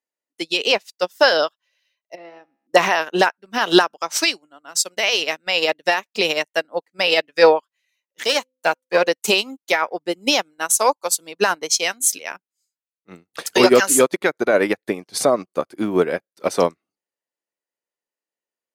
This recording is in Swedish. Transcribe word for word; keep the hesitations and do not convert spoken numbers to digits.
ge efter för eh, det här, de här laborationerna som det är med verkligheten och med vår rätt att både tänka och benämna saker som ibland är känsliga. Mm. Och jag, jag, kan... jag tycker att det där är jätteintressant att ur ett, alltså